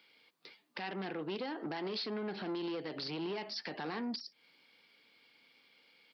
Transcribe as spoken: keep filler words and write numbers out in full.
Carme Rovira va néixer en una família d'exiliats catalans